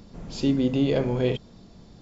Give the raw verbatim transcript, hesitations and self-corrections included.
C B D M O H